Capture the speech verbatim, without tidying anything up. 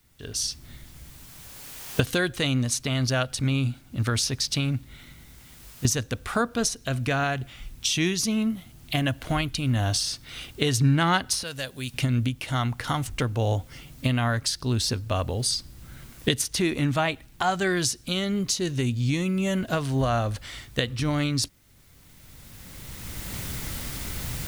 The third thing that stands out to me in verse sixteen is that the purpose of God choosing and appointing us is not so that we can become comfortable in our exclusive bubbles. It's to invite others into the union of love that joins